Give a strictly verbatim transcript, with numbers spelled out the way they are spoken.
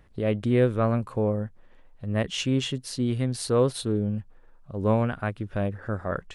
the idea of Valancourt, and that she should see him so soon, alone occupied her heart.